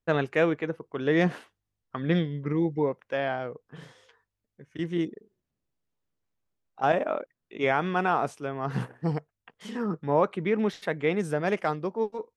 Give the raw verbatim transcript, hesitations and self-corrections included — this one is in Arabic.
زملكاوي كده في الكلية عاملين جروب وبتاع. في في ايوه يا عم، انا اصل ما ما هو كبير مشجعين الزمالك عندكم،